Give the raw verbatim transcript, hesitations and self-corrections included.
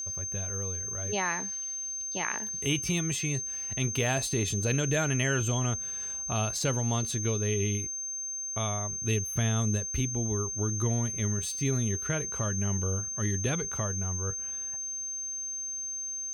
stuff like that earlier, right? Yeah. Yeah. A T M machines and gas stations. I know down in Arizona uh, several months ago, they um, they had found that people were, were going and were stealing your credit card number or your debit card number